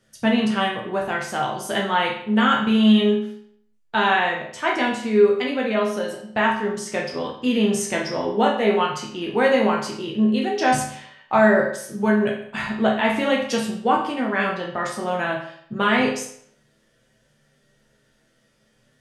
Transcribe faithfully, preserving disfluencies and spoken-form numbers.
spending time with ourselves and like not being uh, tied down to anybody else's bathroom schedule, eating schedule, what they want to eat, where they want to eat, and even just our, when I feel like just walking around in Barcelona, my